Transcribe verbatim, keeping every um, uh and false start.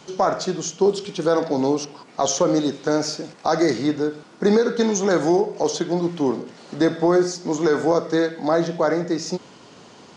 Os partidos todos que tiveram conosco, a sua militância aguerrida, primeiro que nos levou ao segundo turno, e depois nos levou a ter mais de quarenta e cinco